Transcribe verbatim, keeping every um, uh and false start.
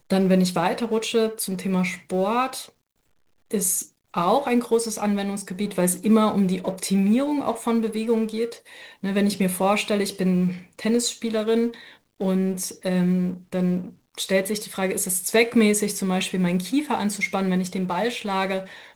Dann, wenn ich weiterrutsche zum Thema Sport, ist auch ein großes Anwendungsgebiet, weil es immer um die Optimierung auch von Bewegung geht. Ne, wenn ich mir vorstelle, ich bin Tennisspielerin und ähm, dann stellt sich die Frage, ist es zweckmäßig, zum Beispiel meinen Kiefer anzuspannen, wenn ich den Ball schlage?